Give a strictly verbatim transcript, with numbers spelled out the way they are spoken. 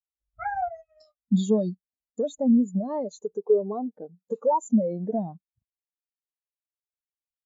Джой, ты что не знаешь, что такое манка? Это классная игра.